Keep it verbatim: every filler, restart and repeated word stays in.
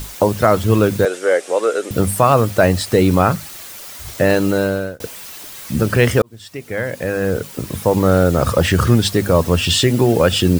Oh, trouwens, heel leuk tijdens werk. We hadden een, een Valentijnsthema. En uh, dan kreeg je ook een sticker. Uh, van, uh, nou, als je een groene sticker had, was je single. Als je een